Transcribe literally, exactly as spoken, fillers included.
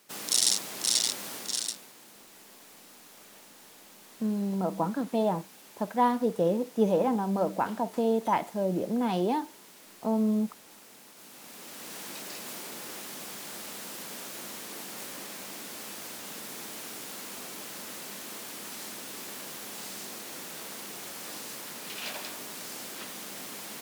Ừm, mở quán cà phê à? Thật ra thì chế chị thấy rằng là mở quán cà phê tại thời điểm này á, ừm,